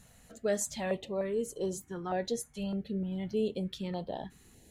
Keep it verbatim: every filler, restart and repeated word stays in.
Northwest Territories is the largest Dene community in Canada.